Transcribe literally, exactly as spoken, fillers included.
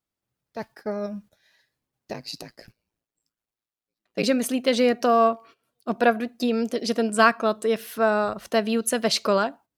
Tak, takže tak. Takže myslíte, že je to opravdu tím, že ten základ je v, v té výuce ve škole